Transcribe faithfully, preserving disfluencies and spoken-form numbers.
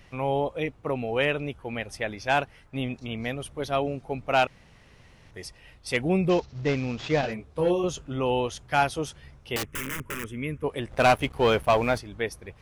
no eh, promover ni comercializar, ni, ni menos pues aún comprar. Segundo, denunciar en todos los casos que tengan conocimiento el tráfico de fauna silvestre.